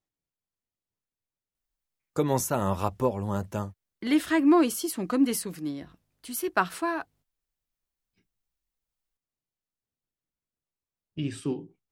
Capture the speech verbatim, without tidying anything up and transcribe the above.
Comment ça, un rapport lointain? Les fragments ici sont comme des souvenirs. Tu sais, parfois... 艺术